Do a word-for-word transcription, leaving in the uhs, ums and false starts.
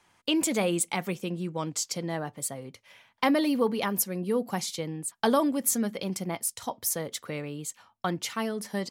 In today's Everything You Want to Know episode, Emily will be answering your questions along with some of the internet's top search queries on childhood